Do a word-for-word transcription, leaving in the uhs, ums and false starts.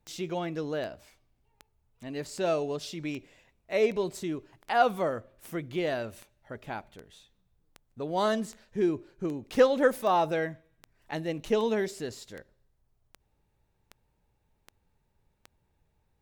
is she going to live? And if so, will she be able to ever forgive her captors? The ones who, who killed her father and then killed her sister.